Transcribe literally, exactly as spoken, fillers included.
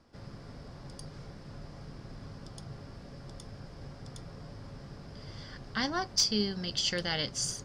I like to make sure that it's